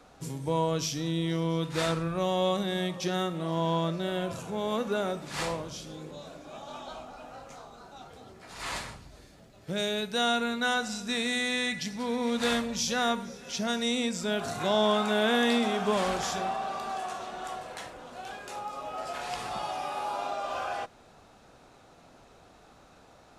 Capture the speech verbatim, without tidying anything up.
باشی و در راه کنان خودت باشی، پدر نزدیک بود امشب کنیز خانه ای باشه.